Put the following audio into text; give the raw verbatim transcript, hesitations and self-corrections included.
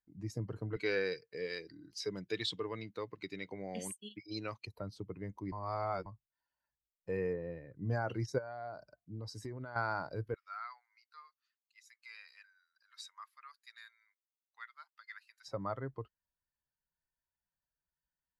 Dicen, por ejemplo, que el cementerio es súper bonito porque tiene como Eh, unos sí. pinos que están súper bien cuidados. Eh, me da risa, no sé si es una es verdad o un mito, que dicen que en en los semáforos tienen cuerdas para que la gente se amarre por